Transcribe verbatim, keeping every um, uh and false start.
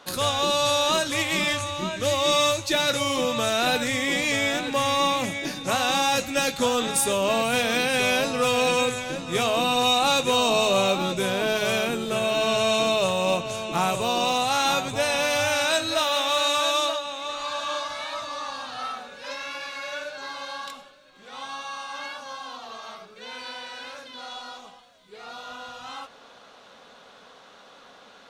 خالی نوکر اومدین ما رد نکن سائل رو یا ابا عبدالله ابا عبدالله